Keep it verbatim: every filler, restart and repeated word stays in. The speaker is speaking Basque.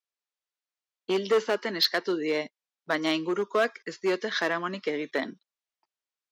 Hil dezaten eskatu die, baina ingurukoak ez diote jaramonik egiten.